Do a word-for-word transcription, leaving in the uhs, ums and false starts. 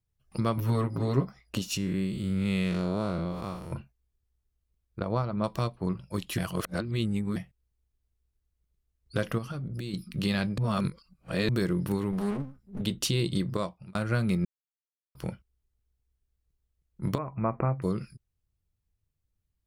ma buruburu kicibo i ngeye lawala ma papul ocweko me inyim wi latoka abic gin adek ma obedo buruburu gitye i bok ma rangi bok ma papul